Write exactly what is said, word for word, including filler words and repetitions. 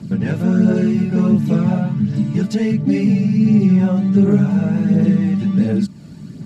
Whenever you go far, you'll take me on the ride. And there's